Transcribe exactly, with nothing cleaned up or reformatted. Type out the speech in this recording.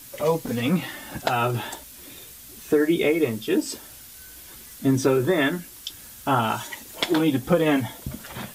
opening of thirty-eight inches. And so then uh, we need to put in